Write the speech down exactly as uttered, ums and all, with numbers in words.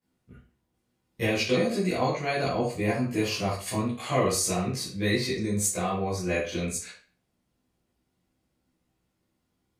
Er steuerte die Outrider auch während der Schlacht von Coruscant, welche in den Star Wars Legends